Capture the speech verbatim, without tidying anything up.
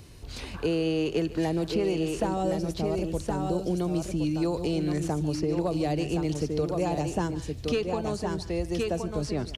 Eh, el, la noche del sábado la noche se estaba reportando un homicidio en San José del Guaviare, en el sector de Arazá. ¿Qué conocen ustedes de esta situación?